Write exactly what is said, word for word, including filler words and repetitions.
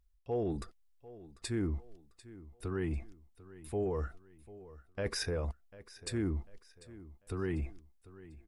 hold, two, three, four, exhale, two, three,